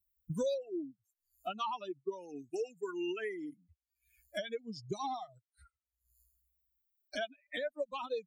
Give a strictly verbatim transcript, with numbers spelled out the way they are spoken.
grove, an olive grove overlaid, and it was dark. And everybody